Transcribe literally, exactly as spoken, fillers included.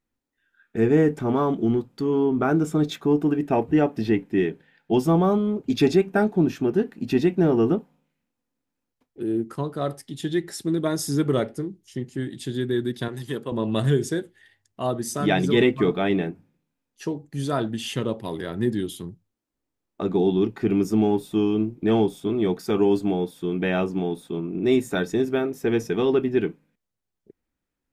Evet, tamam, unuttum. Ben de sana çikolatalı bir tatlı yap diyecektim. O zaman içecekten konuşmadık. İçecek ne alalım? Ee, kanka artık içecek kısmını ben size bıraktım. Çünkü içeceği de evde kendim yapamam maalesef. Abi sen Yani bize o gerek yok, zaman aynen. çok güzel bir şarap al ya. Ne diyorsun? Aga olur, kırmızı mı olsun, ne olsun, yoksa roz mu olsun, beyaz mı olsun, ne isterseniz ben seve seve alabilirim.